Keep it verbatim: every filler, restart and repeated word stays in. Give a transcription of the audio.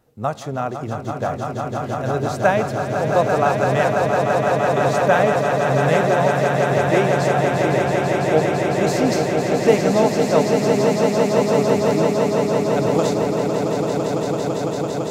Nationale identiteit. En het is tijd om dat te laten merken. Het is tijd om Nederland deze op precies het tegenovergestelde en Brussel.